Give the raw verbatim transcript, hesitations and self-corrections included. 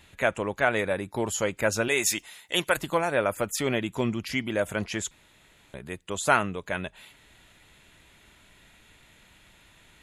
Il mercato locale era ricorso ai casalesi e in particolare alla fazione riconducibile a Francesco detto Sandokan.